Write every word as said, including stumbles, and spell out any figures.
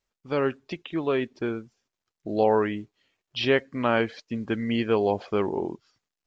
The articulated lorry jackknifed in the middle of the road.